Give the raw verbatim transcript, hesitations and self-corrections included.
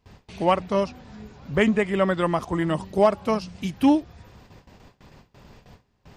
cuartos, veinte kilómetros masculinos cuartos, y tú